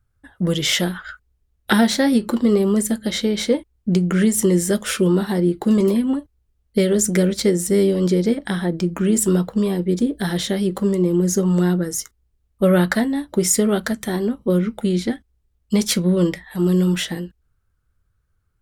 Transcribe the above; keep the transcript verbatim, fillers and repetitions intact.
buri shaaha. Aha shaaha ikumi n'emwe z'akasheeshe degrees niziza kushuuma ahari ikumi n'emwe reero zigaruke zeeyongyere aha degrees makumi abiri aha shaaha ikumi n'emwe z'omumwabazyo. Orwakana kwisa Orwakataano orurikwija n'ekibunda hamwe n'omushana.